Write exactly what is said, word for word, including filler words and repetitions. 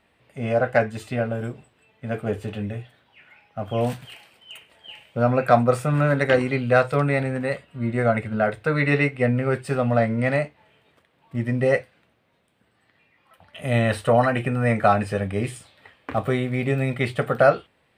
എയറൊക്കെ adjust ചെയ്യാനുള്ളൊരു ഇതൊക്കെ വെച്ചിട്ടുണ്ട്. അപ്പോൾ നമ്മൾ കംപ്രസറൊന്നും എൻ്റെ കയ്യിലില്ലാത്തതുകൊണ്ട് ഞാനിതിൻ്റെ വീഡിയോ കാണിക്കുന്നില്ല. അടുത്ത വീഡിയോയിൽ ഗണ്ണ് വെച്ച് നമ്മൾ എങ്ങനെ ഇതിൻ്റെ സ്റ്റോൺ അടിക്കുന്നത് ഞാൻ കാണിച്ചു തരാം ഗെയ്സ്. അപ്പോൾ ഈ വീഡിയോ നിങ്ങൾക്ക് ഇഷ്ടപ്പെട്ടാൽ